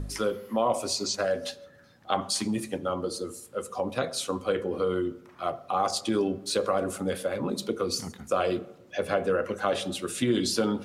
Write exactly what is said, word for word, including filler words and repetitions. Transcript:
that my office has had um, significant numbers of, of contacts from people who uh, are still separated from their families because okay. they have had their applications refused. And